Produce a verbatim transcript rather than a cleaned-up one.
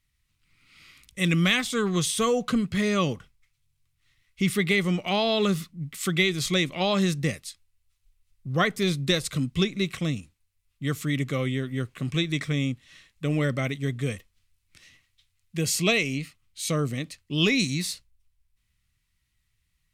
And the master was so compelled, he forgave him all of, forgave the slave all his debts, wiped his debts completely clean. You're free to go. You're, you're completely clean. Don't worry about it. You're good. The slave servant leaves.